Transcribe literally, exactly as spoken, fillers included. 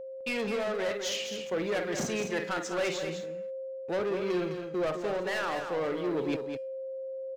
You who are rich, for you have received your consolation. Woe to you who are full now, for you will be